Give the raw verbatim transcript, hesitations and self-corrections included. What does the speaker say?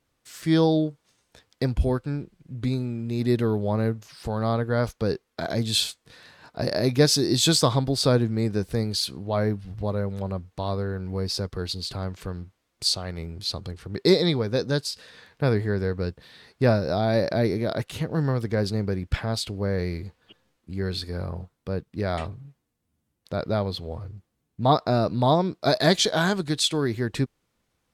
feel important being needed or wanted for an autograph, but I just, I, I guess it's just the humble side of me that thinks, why would I want to bother and waste that person's time from signing something for me? Anyway, that that's neither here or there, but yeah, I, I, I can't remember the guy's name, but he passed away years ago. But yeah, that, that was one. Mom, uh, mom, uh, actually, I have a good story here too.